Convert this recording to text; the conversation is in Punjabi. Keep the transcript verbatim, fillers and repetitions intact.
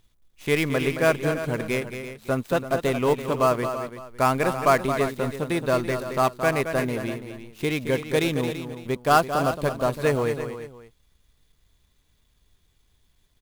ਸ਼੍ਰੀ ਮਲਿਕਾਰਜੁਨ ਖੜਗੇ ਸੰਸਦ ਅਤੇ ਲੋਕ ਸਭਾ ਵਿੱਚ ਕਾਂਗਰਸ ਪਾਰਟੀ ਦੇ ਸੰਸਦੀ ਦਲ ਦੇ ਸਾਬਕਾ ਨੇਤਾ ਨੇ ਵੀ ਸ਼੍ਰੀ ਗਡਕਰੀ ਨੂੰ ਵਿਕਾਸ ਸਮਰਥਕ ਦੱਸਦੇ ਹੋਏ